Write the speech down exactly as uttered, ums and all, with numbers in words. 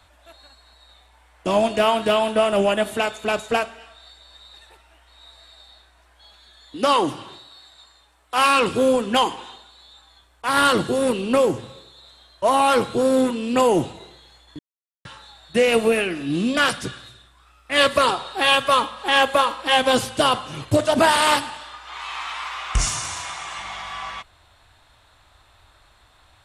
Down, down, down, down. I want it flat, flat, flat. No. All who know. All who know. All who know. They will not ever, ever, ever, ever stop. Put up a hand.